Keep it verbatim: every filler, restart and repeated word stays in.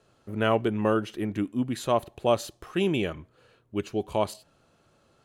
have now been merged into Ubisoft Plus Premium, which will cost